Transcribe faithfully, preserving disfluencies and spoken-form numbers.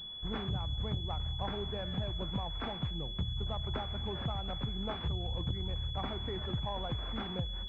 Green, I bring rock. My whole damn head was malfunctional. Cause I forgot to co-sign a prenuptial agreement. My her case is hard like cement.